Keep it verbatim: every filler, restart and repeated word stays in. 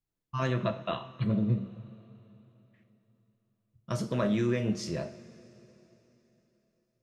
ああ、よかった。あそこ、まあ、遊園地や